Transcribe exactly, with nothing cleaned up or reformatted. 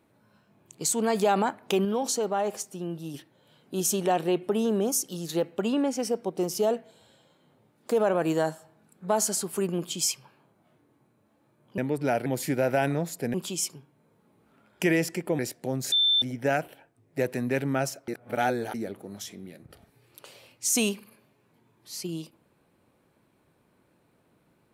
Es una llama que no se va a extinguir. Y si la reprimes y reprimes ese potencial, qué barbaridad, vas a sufrir muchísimo. Tenemos la, como ciudadanos, tenemos muchísimo. ¿Crees que con responsabilidad de atender más y al conocimiento? Sí, sí.